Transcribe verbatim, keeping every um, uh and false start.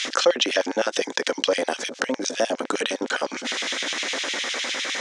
Clergy have nothing to complain of. It brings them a good income.